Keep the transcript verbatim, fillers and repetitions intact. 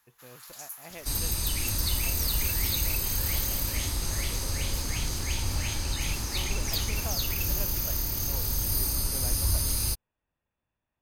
So, so I, I had just I went to I came out and I was like, oh, so like,